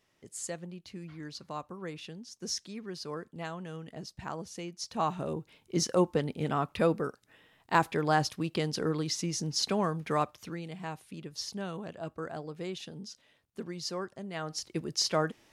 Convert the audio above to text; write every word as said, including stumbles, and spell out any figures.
its seventy-two years of operations, the ski resort, now known as Palisades Tahoe, is open in October. After last weekend's early season storm dropped three and a half feet of snow at upper elevations, the resort announced it would start